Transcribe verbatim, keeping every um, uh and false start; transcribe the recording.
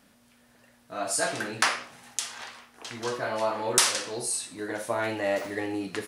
Uh, secondly, if you work on a lot of motorcycles, you're going to find that you're going to need different